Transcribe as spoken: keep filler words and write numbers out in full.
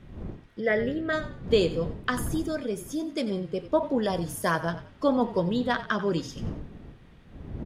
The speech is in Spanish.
La lima dedo ha sido recientemente popularizada como comida aborigen.